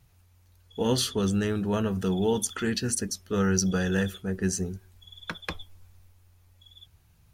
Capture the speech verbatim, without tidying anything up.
Walsh was named one of the world's greatest explorers by Life magazine.